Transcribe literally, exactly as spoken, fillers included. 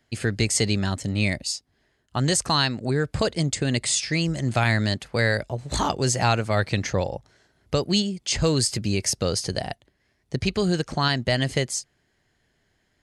for big city mountaineers. On this climb, we were put into an extreme environment where a lot was out of our control, but we chose to be exposed to that. The people who the climb benefits,